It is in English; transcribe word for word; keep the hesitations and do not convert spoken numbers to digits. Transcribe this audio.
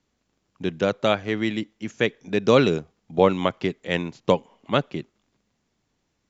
the data heavily affect the dollar bond market and stock market